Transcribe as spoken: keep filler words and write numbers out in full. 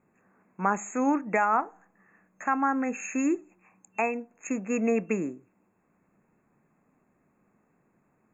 Masoor dal, kamameshi and chigenabe.